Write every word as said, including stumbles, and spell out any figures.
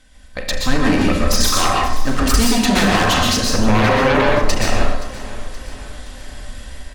I took my leave of Missus Clark and proceeded to my lodgings as the morrow wore together.